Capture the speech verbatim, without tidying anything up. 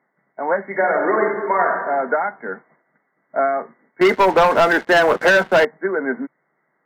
unless you got a really smart uh, doctor, uh, people don't understand what parasites do in this